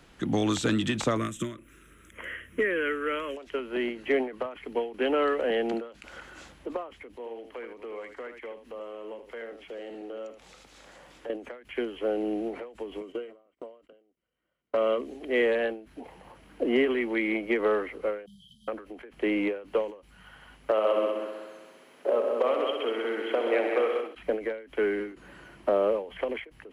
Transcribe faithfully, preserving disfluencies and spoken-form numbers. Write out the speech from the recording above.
Good ballers, and you did so last night? Yeah, I uh, went to the junior basketball dinner, and uh, the basketball people do a great job. Uh, a lot of parents and uh, and coaches and helpers was there last night. And uh, yeah, and yearly we give her a one hundred fifty dollars uh, uh, bonus to some young person that's going to go to uh, or scholarship to